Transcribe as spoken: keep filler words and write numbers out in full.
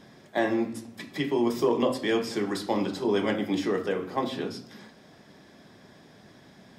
And people were thought not to be able to respond at all. They weren't even sure if they were conscious.